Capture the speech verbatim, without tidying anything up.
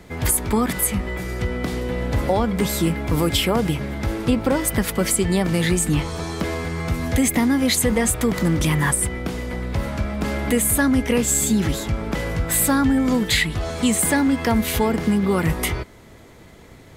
в спорте, отдыхе, в учебе и просто в повседневной жизни. Ты становишься доступным для нас. Ты самый красивый, самый лучший и самый комфортный город.